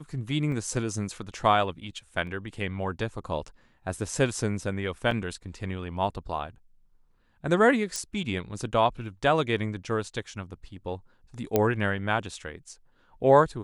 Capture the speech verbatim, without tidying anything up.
Convening the citizens for the trial of each offender became more difficult, as the citizens and the offenders continually multiplied. And the ready expedient was adopted of delegating the jurisdiction of the people to the ordinary magistrates, or to